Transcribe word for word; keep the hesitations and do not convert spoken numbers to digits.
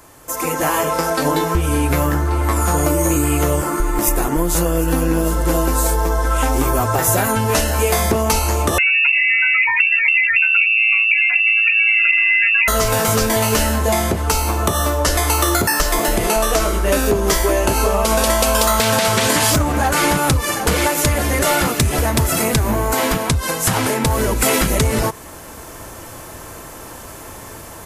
Quedar conmigo, conmigo, estamos solo los dos y va pasando el tiempo. Así me siento con el olor de tu cuerpo. Disfrútalo, voy a hacértelo, no digamos que no, sabemos lo que queremos.